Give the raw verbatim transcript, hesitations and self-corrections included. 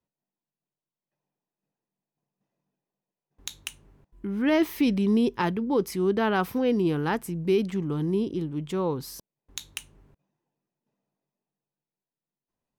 Redfield ní àdúgbò tí ó dára fún ènìyàn láti gbé jùlọ ní ìlú Jos.